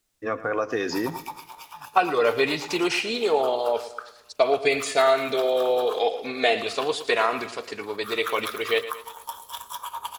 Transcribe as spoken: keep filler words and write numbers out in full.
Per la tesi? Allora, per il tirocinio stavo pensando, o meglio, stavo sperando, infatti devo vedere quali progetti